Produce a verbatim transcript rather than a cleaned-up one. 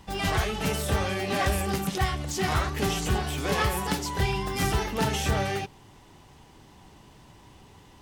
Haydi söyle. Lasst uns klatschen. Alkış tut ve